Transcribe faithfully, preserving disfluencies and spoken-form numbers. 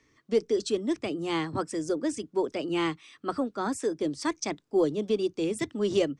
Việc tự truyền nước tại nhà hoặc sử dụng các dịch vụ tại nhà mà không có sự kiểm soát chặt của nhân viên y tế rất nguy hiểm